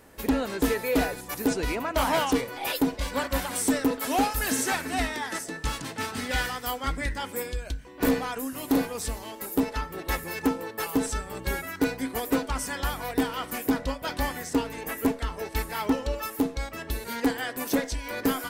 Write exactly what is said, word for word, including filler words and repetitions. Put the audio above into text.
Bruno C D S de Surima Norte. Agora meu parceiro, come C D S. E ela não aguenta ver o barulho do meu som do carro quando eu tô passando. E quando eu passo ela olha, fica toda cobiçada e no meu carro fica o. E é do jeitinho da